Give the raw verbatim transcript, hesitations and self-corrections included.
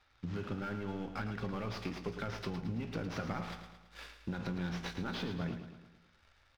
w wykonaniu Ani Komorowskiej z podcastu Nie Plać Zabaw. Natomiast naszej bajki